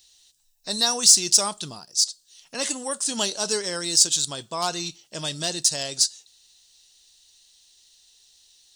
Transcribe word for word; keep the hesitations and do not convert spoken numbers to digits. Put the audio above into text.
And now we see it's optimized. And I can work through my other areas such as my body and my meta tags